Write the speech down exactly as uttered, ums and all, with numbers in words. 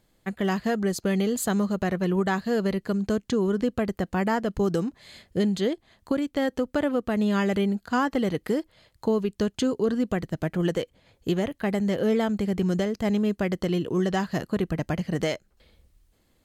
நாட்களாக பிரிஸ்பேனில் சமூக பரவல் ஊடாக எவருக்கும் தொற்று உறுதிப்படுத்தப்படாத போதும் இன்று குறித்த துப்புரவு பணியாளரின் காதலருக்கு கோவிட் தொற்று உறுதிப்படுத்தப்பட்டுள்ளது. இவர் கடந்த ஏழாம் திகதி முதல் தனிமைப்படுத்தலில் உள்ளதாக குறிப்பிடப்படுகிறது.